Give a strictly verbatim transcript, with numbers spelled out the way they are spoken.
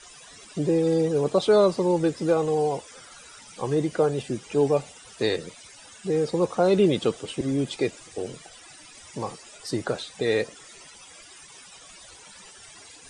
で、私はその別であの、アメリカに出張があって、で、その帰りにちょっと周遊チケットを、まあ、追加して、